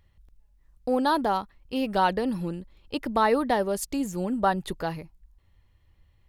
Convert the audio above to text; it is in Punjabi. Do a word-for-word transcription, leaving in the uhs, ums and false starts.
ਉਨ੍ਹਾਂ ਦਾ ਇਹ ਗਾਰਡਨ ਹੁਣ ਇੱਕ ਬਾਇਓਡਾਇਵਰਸਿਟੀ ਜ਼ੋਨ ਬਣ ਚੁੱਕਾ ਹੈ।